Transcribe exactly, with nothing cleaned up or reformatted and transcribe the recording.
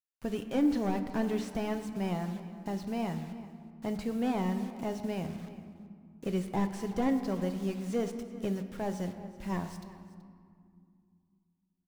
For the intellect understands man as man, and to man as man. It is accidental that he exist in the present, past,